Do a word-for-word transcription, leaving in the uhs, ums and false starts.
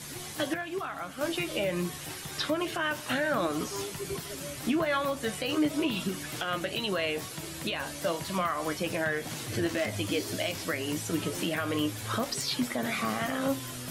Girl, you are one hundred twenty-five pounds. You weigh almost the same as me. Um, but anyway, yeah, so tomorrow we're taking her to the vet to get some x-rays so we can see how many pups she's gonna have.